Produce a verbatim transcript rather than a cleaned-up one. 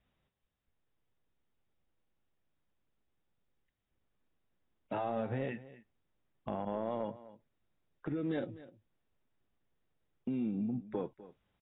아, 회, 어, 그러면, 음, 문법.